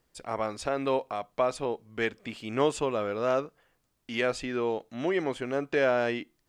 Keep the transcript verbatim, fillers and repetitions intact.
avanzando a paso vertiginoso, la verdad, y ha sido muy emocionante. Hay